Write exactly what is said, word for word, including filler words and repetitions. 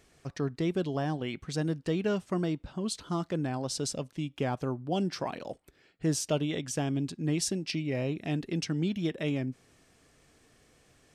Doctor David Lally presented data from a post-hoc analysis of the GATHER one trial. His study examined nascent G A and intermediate A M D